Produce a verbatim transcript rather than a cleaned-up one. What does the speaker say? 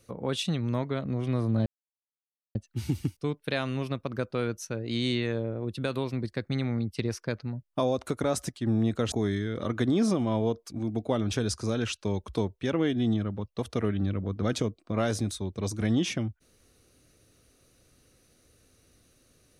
Очень много нужно знать. Тут прям нужно подготовиться, и у тебя должен быть как минимум интерес к этому. А вот как раз-таки, мне кажется, такой организм, а вот вы буквально вначале сказали, что кто первой линии работает, кто второй линии работает. Давайте вот разницу вот разграничим.